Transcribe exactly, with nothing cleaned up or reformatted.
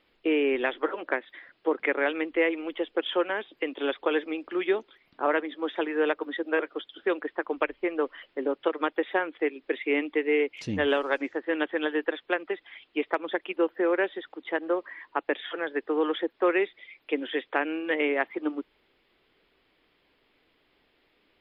eh, las broncas, porque realmente hay muchas personas, entre las cuales me incluyo. Ahora mismo he salido de la Comisión de Reconstrucción, que está compareciendo el doctor Mate Sanz, el presidente de sí. la Organización Nacional de Trasplantes, y estamos aquí doce horas escuchando a personas de todos los sectores que nos están eh, haciendo mucho.